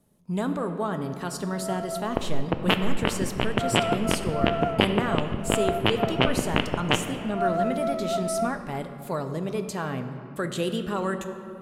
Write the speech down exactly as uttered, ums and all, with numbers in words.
Number one in customer satisfaction with mattresses purchased in-store. And now, save fifty percent on the Sleep Number limited edition smart bed for a limited time. For J D Power